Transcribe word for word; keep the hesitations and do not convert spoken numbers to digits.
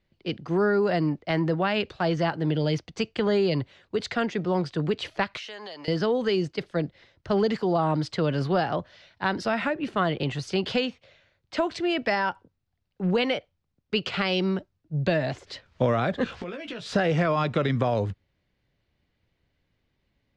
it grew and, and the way it plays out in the Middle East particularly, and which country belongs to which faction, and there's all these different political arms to it as well. Um, so I hope you find it interesting. Keith, talk to me about when it became birthed. All right. Well, let me just say how I got involved.